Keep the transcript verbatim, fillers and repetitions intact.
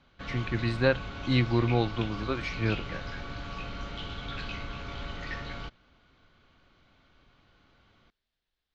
Çünkü bizler iyi gurme olduğumuzu da düşünüyorum yani.